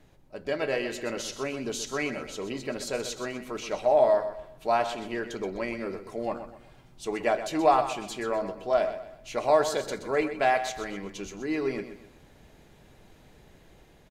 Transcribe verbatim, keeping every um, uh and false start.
Ademide is going to screen the screener. So he's going to set a screen for Shahar, flashing here to the wing or the corner. So we got two options here on the play. Shahar sets a great back screen, which is really